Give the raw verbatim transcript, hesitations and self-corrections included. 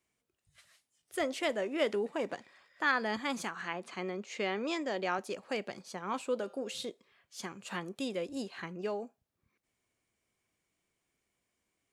正确的阅读绘本，大人和小孩才能全面的了解绘本想要说的故事，想传递的意涵哟。